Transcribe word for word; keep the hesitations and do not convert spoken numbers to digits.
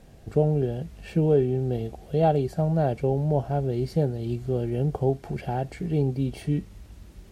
庄园是位于美国亚利桑那州莫哈维县的一个人口普查指定地区。